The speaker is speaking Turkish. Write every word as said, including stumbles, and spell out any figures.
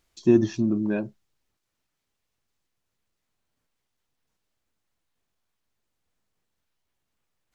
diye düşündüm yani.